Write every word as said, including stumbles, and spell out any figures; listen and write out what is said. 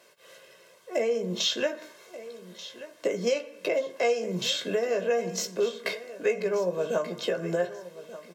Ensle. Det gikk en enslig reinsbukk ved Gråvaramtjønnet.